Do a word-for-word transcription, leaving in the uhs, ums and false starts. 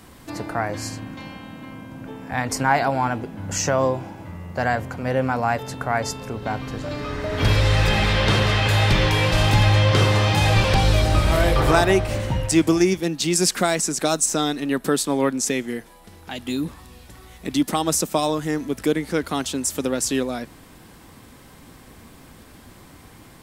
to Christ. And tonight I want to show that I've committed my life to Christ through baptism. All right, Vladik, do you believe in Jesus Christ as God's Son and your personal Lord and Savior? I do. And do you promise to follow him with good and clear conscience for the rest of your life?